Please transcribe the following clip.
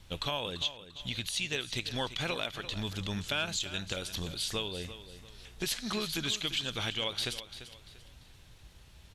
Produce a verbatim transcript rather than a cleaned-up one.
no college, you could see that it takes more pedal effort to move the boom faster than it does to move it slowly. This concludes the description of the hydraulic system.